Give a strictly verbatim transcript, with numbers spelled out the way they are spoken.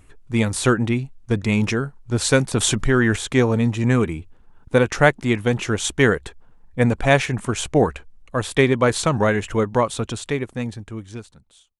The uncertainty, the danger, the sense of superior skill and ingenuity that attract the adventurous spirit and the passion for sport are stated by some writers to have brought such a state of things into existence.